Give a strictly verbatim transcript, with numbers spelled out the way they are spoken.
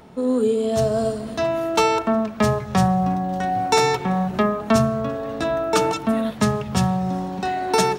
Ooh, yeah.